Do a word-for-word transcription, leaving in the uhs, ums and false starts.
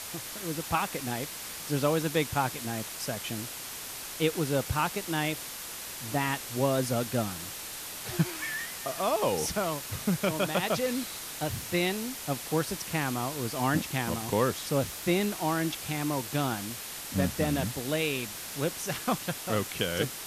It was a pocket knife. There's always a big pocket knife section. It was a pocket knife that was a gun. uh, oh. So, so imagine a thin, of course it's camo, it was orange camo. Of course. So a thin orange camo gun that mm-hmm. then a blade flips out of. Okay.